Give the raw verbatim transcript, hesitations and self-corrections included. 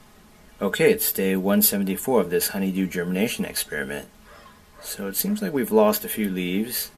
Okay, it's day one seventy-four of this honeydew germination experiment. So it seems like we've lost a few leaves.